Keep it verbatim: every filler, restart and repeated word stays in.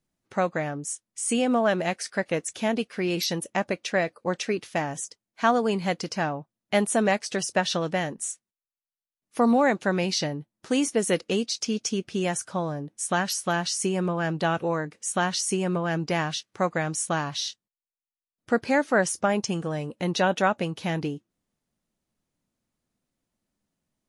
Programs: C M O M X Cricket's Candy Creations Epic Trick or Treat Fest, Halloween Head to Toe, and some extra special events. For more information, please visit h t t p s colon slash slash c m o m dot org slash c m o m dash program slash. Prepare for a spine-tingling and jaw-dropping candy